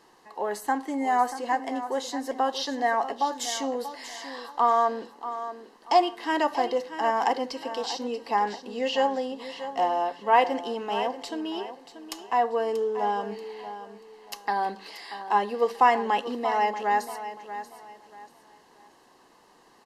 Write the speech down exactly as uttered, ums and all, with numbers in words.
or something else, you have any questions about Chanel, about shoes, um, any kind of ident uh, identification, you can usually uh, write an email to me. I will, um, um, uh, you will find my email address